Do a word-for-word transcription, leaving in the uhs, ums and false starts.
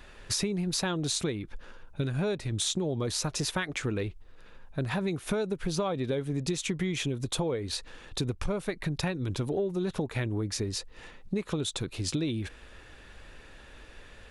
seen him sound asleep, and heard him snore most satisfactorily, and having further presided over the distribution of the toys, to the perfect contentment of all the little Kenwigses, Nicholas took his leave.